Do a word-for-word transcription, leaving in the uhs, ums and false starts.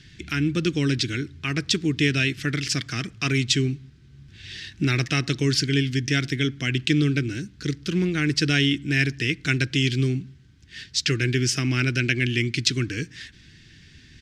അൻപത് കോളേജുകൾ അടച്ചുപൂട്ടിയതായി ഫെഡറൽ സർക്കാർ അറിയിച്ചു. നടത്താത്ത കോഴ്സുകളിൽ വിദ്യാർത്ഥികൾ പഠിക്കുന്നുണ്ടെന്ന് കൃത്രിമം കാണിച്ചതായി നേരത്തെ കണ്ടെത്തിയിരുന്നു. സ്റ്റുഡൻറ് വിസ മാനദണ്ഡങ്ങൾ ലംഘിച്ചുകൊണ്ട്